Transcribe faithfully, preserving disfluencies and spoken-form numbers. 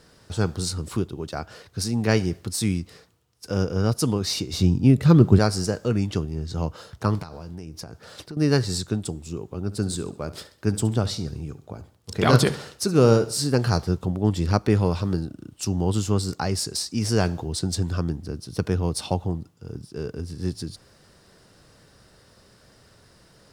虽然不是很富有的国家，可是应该也不至于呃呃要这么血腥，因为他们的国家只是在二零一九年的时候刚打完内战，这个内战其实跟种族有关、跟政治有关、跟宗教信仰也有关。Okay, 了解。这个斯里兰卡的恐怖攻击，它背后他们主谋是说是 ISIS 伊斯兰国，声称他们在在背后操控呃呃这这。